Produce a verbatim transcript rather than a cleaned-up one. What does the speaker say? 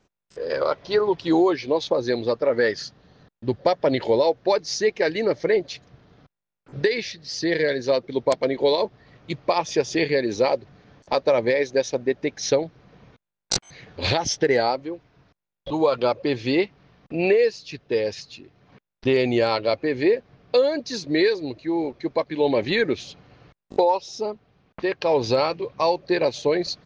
é, aquilo que hoje nós fazemos através do Papa Nicolau, pode ser que ali na frente deixe de ser realizado pelo Papa Nicolau e passe a ser realizado através dessa detecção rastreável do H P V neste teste D N A H P V, antes mesmo que o, que o papilomavírus possa ter causado alterações